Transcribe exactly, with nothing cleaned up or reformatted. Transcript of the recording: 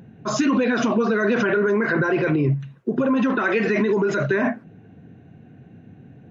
अस्सी रुपए का स्टॉप लॉस लगा के फेडरल बैंक में खरीदारी करनी है। ऊपर में जो टारगेट देखने को मिल सकते हैं